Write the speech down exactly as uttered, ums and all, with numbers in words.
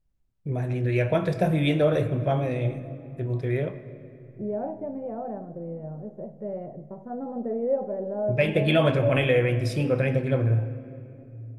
Más lindo. ¿Y a cuánto estás viviendo ahora? Disculpame de, de Montevideo. Y ahora estoy a media hora de Montevideo. Es este, pasando Montevideo por el lado de Punta Veinte del kilómetros, Este. ponele veinticinco, treinta kilómetros.